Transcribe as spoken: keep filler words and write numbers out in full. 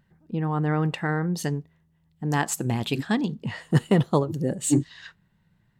you know, on their own terms. And, and that's the magic honey in all of this.